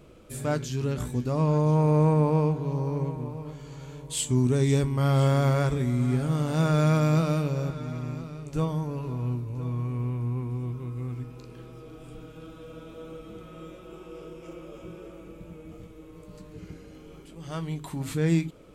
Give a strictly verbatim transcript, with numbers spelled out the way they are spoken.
فجر خدا سوره مریم دار. تو همین کوفه